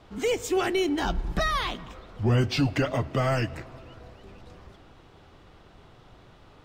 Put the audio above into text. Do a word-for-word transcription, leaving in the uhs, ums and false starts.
This one in the bag! Where'd you get a bag?